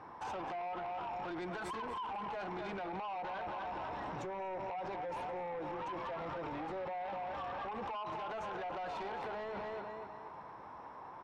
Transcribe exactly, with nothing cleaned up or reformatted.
सरदार बलविंदर सिंह, उनका मिली नगमा आ रहा है जो पाँच अगस्त को यूट्यूब चैनल पर रिलीज हो रहा है। उनको आप ज़्यादा से ज़्यादा शेयर करें।